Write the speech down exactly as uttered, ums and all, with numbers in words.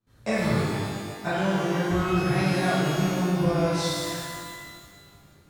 ever. I don't remember hanging out with him on the bus.